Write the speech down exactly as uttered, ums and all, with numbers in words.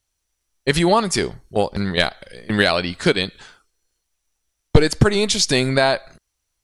if you wanted to. Well, in, rea- in reality, you couldn't. But it's pretty interesting that